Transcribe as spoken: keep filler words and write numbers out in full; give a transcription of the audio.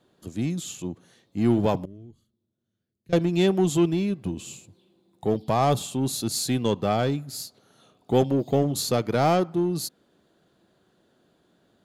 serviço e o amor, caminhemos unidos, com passos sinodais, como consagrados